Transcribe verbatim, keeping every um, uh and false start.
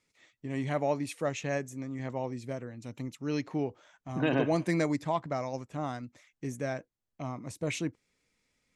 You know, you have all these fresh heads and then you have all these veterans. I think it's really cool. Um, the one thing that we talk about all the time is that, um, especially